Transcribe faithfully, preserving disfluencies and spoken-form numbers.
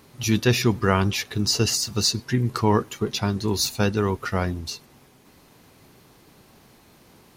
Judicial branch consists of a Supreme Court which handles federal crimes.